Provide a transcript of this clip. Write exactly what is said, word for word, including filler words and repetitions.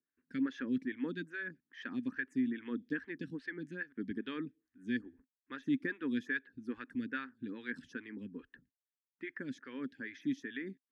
כמה שעות ללמוד את זה, שעה וחצי ללמוד טכנית איך עושים את זה, ובגדול, זהו. מה שהיא כן דורשת, זו התמדה לאורך שנים רבות. תיק ההשקעות האישי שלי